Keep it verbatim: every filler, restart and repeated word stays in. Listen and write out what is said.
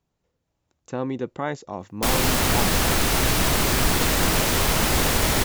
Tell me the price of Maui Tom.